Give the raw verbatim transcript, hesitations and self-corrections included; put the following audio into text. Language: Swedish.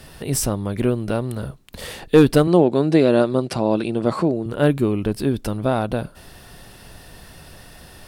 i samma grundämne. Utan någondera mental innovation är guldet utan värde.